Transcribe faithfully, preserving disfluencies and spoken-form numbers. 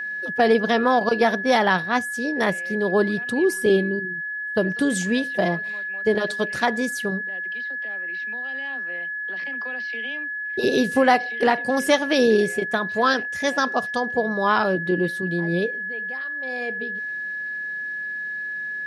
Il fallait vraiment regarder à la racine, à ce qui nous relie tous, et nous sommes tous juifs, euh, c'est notre tradition. Et il faut la, la conserver, et c'est un point très important pour moi euh, de le souligner.